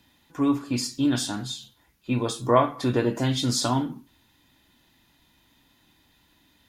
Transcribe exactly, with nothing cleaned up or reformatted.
To prove his innocence, he was brought to the detention zone.